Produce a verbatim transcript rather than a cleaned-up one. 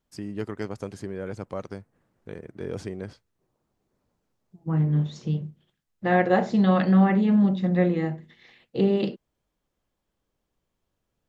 Sí, yo creo que es bastante similar esa parte de, de los cines. Bueno, sí. La verdad, sí, no, no varía mucho en realidad. Eh,